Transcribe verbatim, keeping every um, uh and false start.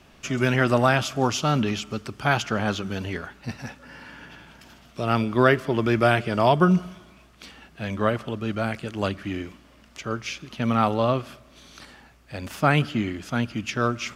You've been here the last four Sundays, but the pastor hasn't been here. But I'm grateful to be back in Auburn and grateful to be back at Lakeview. Church, Kim and I love. And thank you, thank you, church,